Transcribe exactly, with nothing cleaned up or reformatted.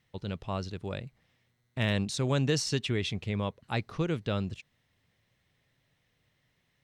in a positive way. And so when this situation came up, I could have done the